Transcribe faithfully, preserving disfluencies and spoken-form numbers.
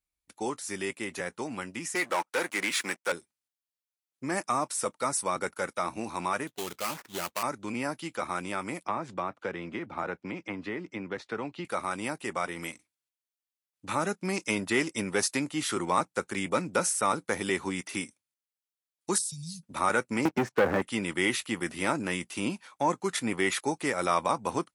Coat जिले के जैतो मंडी से डॉक्टर गिरीश मित्तल। मैं आप सबका स्वागत करता हूं हमारे पॉडकास्ट व्यापार दुनिया की कहानियां में। आज बात करेंगे भारत में एंजेल इन्वेस्टरों की कहानियां के बारे में। भारत में एंजेल इन्वेस्टिंग की शुरुआत तकरीबन दस साल पहले हुई थी। उस समय भारत में इस तरह की निवेश की विधियां नई थीं और कुछ निवेशकों के अलावा बहुत